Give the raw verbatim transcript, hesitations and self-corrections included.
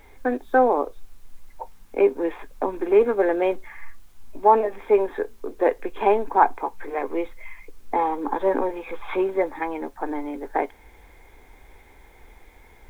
different sorts. It was unbelievable. I mean, one of the things that became quite popular was, um, I don't know whether you could see them hanging up on any of the beds.